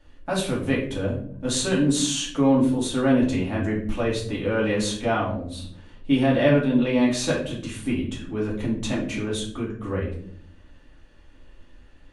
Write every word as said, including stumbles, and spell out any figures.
As for Victor, a certain scornful serenity had replaced the earlier scowls. He had evidently accepted defeat with a contemptuous good grace.